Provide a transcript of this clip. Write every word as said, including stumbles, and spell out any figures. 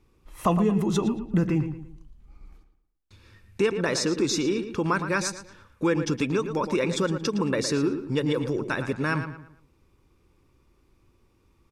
Phóng viên Vũ Dũng đưa tin. Tiếp Đại sứ Thụy Sĩ Thomas Gass, quyền Chủ tịch nước Võ Thị Ánh Xuân chúc mừng đại sứ nhận nhiệm vụ tại Việt Nam.